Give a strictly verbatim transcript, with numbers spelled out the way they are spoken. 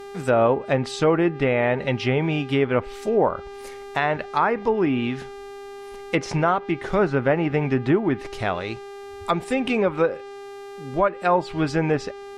though, and so did Dan, and Jamie gave it a four. And I believe it's not because of anything to do with Kelly. I'm thinking of the what else was in this